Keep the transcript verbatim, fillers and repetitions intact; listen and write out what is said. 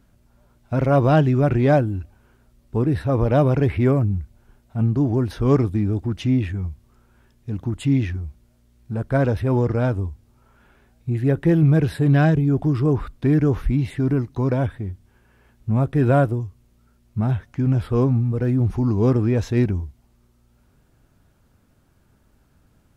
Arrabal y barrial, por esa brava región anduvo el sórdido cuchillo, el cuchillo, la cara se ha borrado, y de aquel mercenario cuyo austero oficio era el coraje, no ha quedado más que una sombra y un fulgor de acero.